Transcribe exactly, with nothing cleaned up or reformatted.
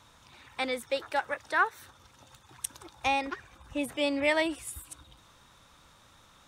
and his beak got ripped off, and he's been really